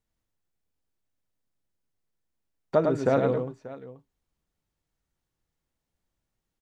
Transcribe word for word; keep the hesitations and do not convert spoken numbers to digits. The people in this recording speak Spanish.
Tal vez sea algo.